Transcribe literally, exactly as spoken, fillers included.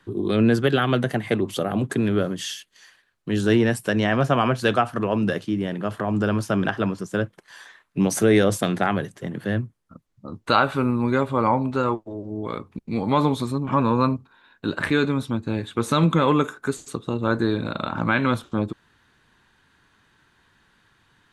بالنسبة لي العمل ده كان حلو بصراحة. ممكن يبقى مش مش زي ناس تانية، يعني مثلا ما عملش زي جعفر العمدة أكيد. يعني جعفر العمدة ده مثلا من أحلى المسلسلات المصرية أصلا اللي اتعملت، يعني فاهم. انت عارف ان جعفر العمدة ومعظم مسلسلات محمد رمضان الأخيرة دي ما سمعتهاش، بس أنا ممكن أقول لك القصة بتاعته عادي مع إني ما سمعتوش.